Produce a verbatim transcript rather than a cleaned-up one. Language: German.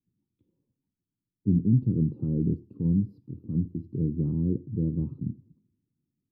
Im unteren Teil des Turms befand sich der Saal der Wachen.